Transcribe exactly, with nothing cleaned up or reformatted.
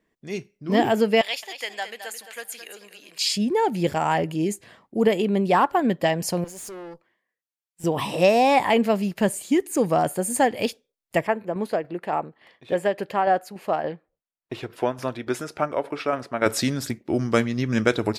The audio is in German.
Nee, null. Ne, also wer rechnet denn damit, dass du plötzlich irgendwie in China viral gehst oder eben in Japan mit deinem Song? Das ist so, so, hä? Einfach, wie passiert sowas? Das ist halt echt, da, kann, da musst du halt Glück haben. Ich das ist halt totaler Zufall. Ich habe vorhin noch die Business Punk aufgeschlagen, das Magazin, das liegt oben bei mir neben dem Bett, da wollte